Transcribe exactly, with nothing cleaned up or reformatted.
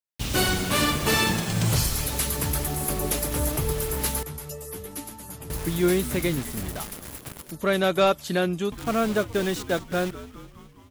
브이오에이 세계뉴스입니다. 우크라이나가 지난주 탈환 작전을 시작한